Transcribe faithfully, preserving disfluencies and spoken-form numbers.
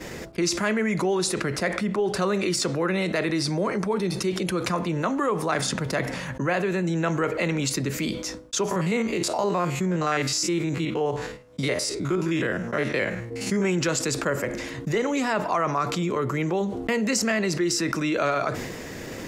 His primary goal is to protect people, telling a subordinate that it is more important to take into account the number of lives to protect rather than the number of enemies to defeat. So for him, it's all about human lives, saving people. Yes, good leader right there. Humane justice, perfect. Then we have Aramaki or Green Bull, and this man is basically a, a